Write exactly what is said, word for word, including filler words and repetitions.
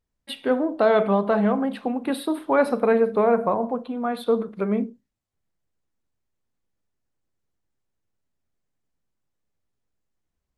Te perguntar, eu ia perguntar realmente como que isso foi, essa trajetória. Fala um pouquinho mais sobre para mim.